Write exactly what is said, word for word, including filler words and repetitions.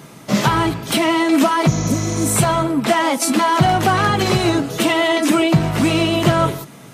I can't write a song that's not about you. Can't read